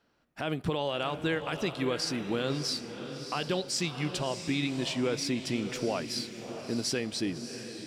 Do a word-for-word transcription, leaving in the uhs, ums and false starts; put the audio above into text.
Having put all that out there, I think U S C wins. I don't see Utah beating this U S C team twice in the same season.